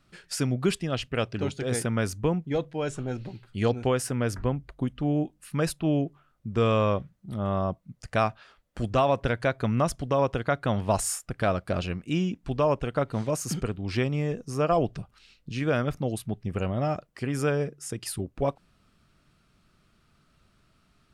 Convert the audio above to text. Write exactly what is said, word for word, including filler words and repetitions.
всемогъщи наши приятели от ес ем ес Bump. Йод по ес ем ес Bump. Йод по ес ем ес Bump, които вместо да а, така подават ръка към нас, подават ръка към вас, така да кажем. И подават ръка към вас с предложение за работа. Живеем в много смутни времена, криза е, всеки се оплаква.